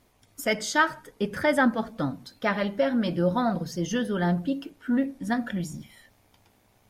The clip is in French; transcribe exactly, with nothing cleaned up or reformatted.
Cette charte est très importante car elle permet de rendre ces Jeux olympiques plus inclusifs.